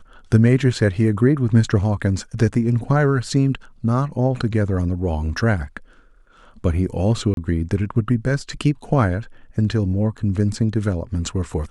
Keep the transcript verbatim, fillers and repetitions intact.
The Major said he agreed with Mister Hawkins that the Inquirer seemed not altogether on the wrong track, but he also agreed that it would be best to keep quiet until more convincing developments were forthcoming.